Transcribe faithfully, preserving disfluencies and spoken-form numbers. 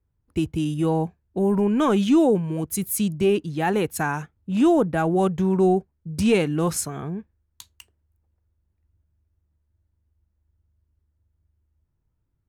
tètè yọ. Oòrùn náà yóò mú títí dé ìyálẹ̀ta, yóò dáwọ́ dúró díẹ̀ lọ́sàn-án.